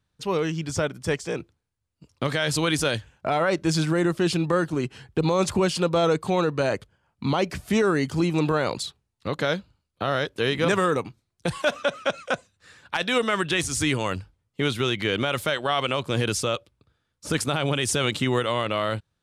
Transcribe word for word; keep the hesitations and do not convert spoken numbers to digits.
That's why he decided to text in. Okay, so what'd he say? All right, this is Raider Fish in Berkeley. Damon's question about a cornerback. Mike Fury, Cleveland Browns. Okay, all right, there you go. Never heard of him. I do remember Jason Sehorn. He was really good. Matter of fact, Rob in Oakland hit us up. six nine one eight seven, keyword R and R.